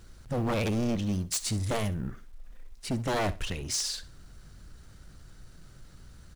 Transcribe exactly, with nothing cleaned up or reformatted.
The way leads to them, to their place.